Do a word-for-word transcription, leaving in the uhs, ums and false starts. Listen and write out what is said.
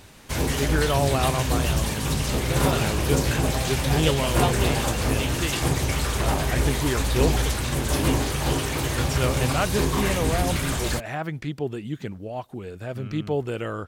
figure it all out on my own. Just, just me alone. I think we are built for and so, and not just being around people, but having people that you can walk with, having mm. people that are